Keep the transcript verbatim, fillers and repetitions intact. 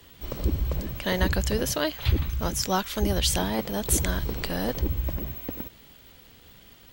Can I not go through this way? Oh, it's locked from the other side. That's not good.